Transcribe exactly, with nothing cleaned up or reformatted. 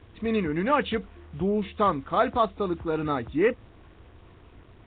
Gitmenin önünü açıp doğuştan kalp hastalıklarına yep